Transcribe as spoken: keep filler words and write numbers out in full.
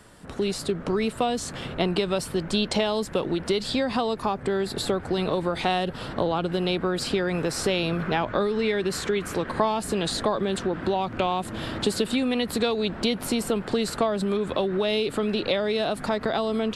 Police to brief us and give us the details, but we did hear helicopters circling overhead, a lot of the neighbors hearing the same. Now, earlier, the streets La Crosse and Escarpment were blocked off. Just a few minutes ago, we did see some police cars move away from the area of Kiker Elementary.